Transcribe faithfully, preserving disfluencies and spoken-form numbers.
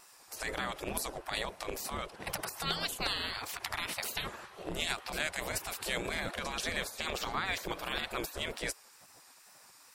Играют музыку, поют, танцуют. Это постановочная фотография вся? Нет, для этой выставки мы предложили всем желающим отправлять нам снимки